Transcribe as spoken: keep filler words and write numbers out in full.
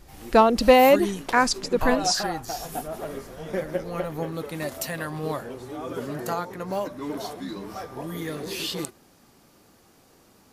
Gone to bed? Free. Asked the prince. Every one of them looking at ten or more. What I'm talking about? Real shit.